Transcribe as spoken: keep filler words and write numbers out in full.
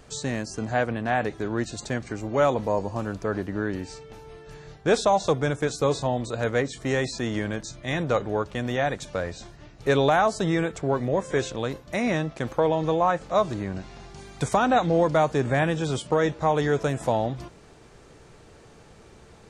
sense than having an attic that reaches temperatures well above one hundred thirty degrees. This also benefits those homes that have H V A C units and ductwork in the attic space. It allows the unit to work more efficiently and can prolong the life of the unit. To find out more about the advantages of sprayed polyurethane foam,